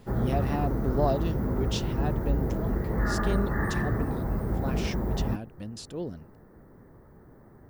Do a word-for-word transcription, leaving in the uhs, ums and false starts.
He had had blood, which had been drunk, skin which had been eaten, flesh which had been stolen.